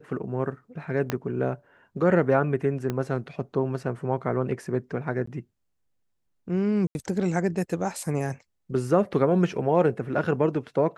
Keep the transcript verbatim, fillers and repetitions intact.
في القمار الحاجات دي كلها. جرب يا عم تنزل مثلا تحطهم مثلا في موقع الوان اكس بت والحاجات دي. امم تفتكر الحاجات دي هتبقى احسن يعني؟ بالظبط. وكمان مش قمار، انت في الاخر برضو بتتوقع